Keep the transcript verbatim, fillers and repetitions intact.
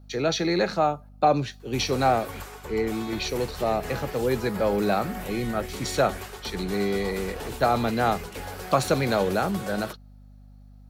שאלה שלי אליך, פעם ראשונה לשאול אותך איך אתה רואה את זה בעולם, האם התפיסה של אותה אמנה פסה מן העולם, ואנחנו